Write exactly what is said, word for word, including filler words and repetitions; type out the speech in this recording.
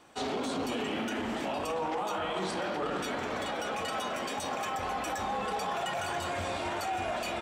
Exclusively on the Rise Network.